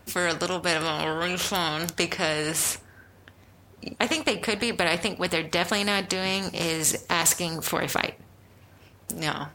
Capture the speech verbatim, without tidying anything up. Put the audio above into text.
for a little bit of a refund, because I think they could be, but I think what they're definitely not doing is asking for a fight. No,